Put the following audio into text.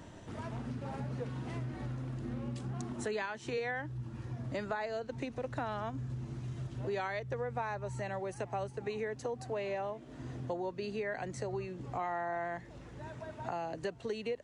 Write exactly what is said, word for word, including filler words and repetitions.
So y'all share, invite other people to come. We are at the Revival Center. We're supposed to be here till twelve, but we'll be here until we are uh, depleted